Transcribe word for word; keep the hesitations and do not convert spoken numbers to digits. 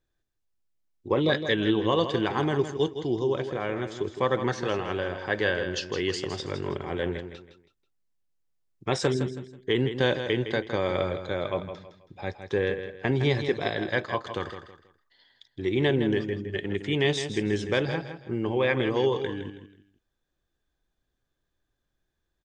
ولا الغلط اللي عمله في اوضته وهو قافل على نفسه، اتفرج مثلا على حاجه مش كويسه مثلا على النت مثلا. انت انت ك كأب هت انهي هتبقى قلقاك اكتر؟ لقينا ان ان إن في ناس بالنسبه لها ان هو يعمل هو ال...